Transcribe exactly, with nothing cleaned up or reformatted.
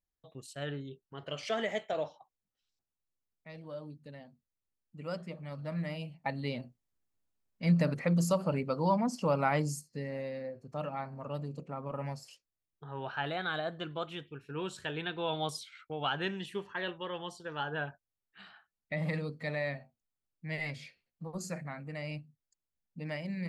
والسهاري دي، ما ترشح لي حته اروحها. حلو قوي الكلام. دلوقتي احنا قدامنا ايه حلين. انت بتحب السفر يبقى جوه مصر ولا عايز ت- تطرقع المرة دي وتطلع بره مصر؟ هو حاليا على قد البادجت والفلوس، خلينا جوه مصر وبعدين نشوف حاجه لبره مصر بعدها. حلو الكلام. ماشي، بص احنا عندنا ايه. بما ان